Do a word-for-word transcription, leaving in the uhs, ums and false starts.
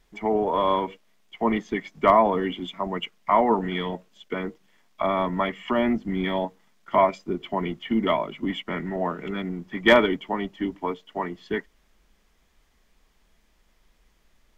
total of twenty-six dollars is how much our meal spent. Uh, my friend's meal cost the twenty-two dollars. We spent more. And then together, twenty-two plus twenty-six